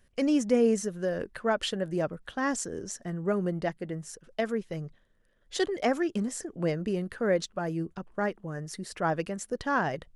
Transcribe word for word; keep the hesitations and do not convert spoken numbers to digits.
In these days of the corruption of the upper classes and Roman decadence of everything, shouldn't every innocent whim be encouraged by you upright ones who strive against the tide?